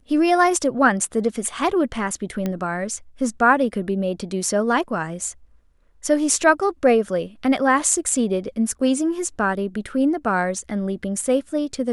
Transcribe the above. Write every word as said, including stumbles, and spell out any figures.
He realized at once that if his head would pass between the bars, his body could be made to do so likewise. So he struggled bravely and at last succeeded in squeezing his body between the bars and leaping safely to the